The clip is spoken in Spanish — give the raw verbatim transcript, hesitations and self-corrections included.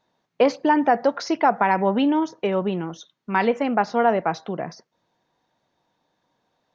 Es planta tóxica para bovinos e ovinos, maleza invasora de pasturas.